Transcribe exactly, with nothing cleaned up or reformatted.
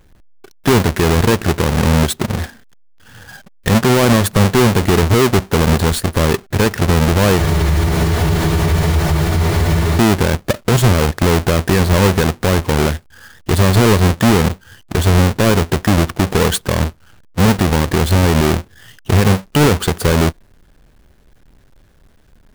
Työntekijöiden rekrytoinnin onnistuminen. En puhu ainoastaan työntekijöiden houkuttelemisesta tai rekrytointivaiheesta. Siitä, että osaajat löytää tiensä oikealle paikoille ja saa sellaisen työn, jossa heidän taidot ja kyvyt kukoistaan, motivaatio säilyy ja heidän tulokset säilyy.